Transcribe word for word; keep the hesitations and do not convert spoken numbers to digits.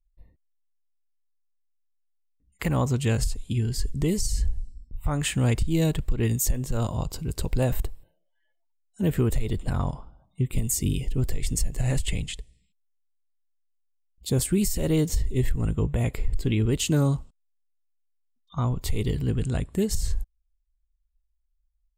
You can also just use this function right here to put it in center or to the top left. And if you rotate it now, you can see the rotation center has changed. Just reset it if you want to go back to the original. I'll rotate it a little bit like this.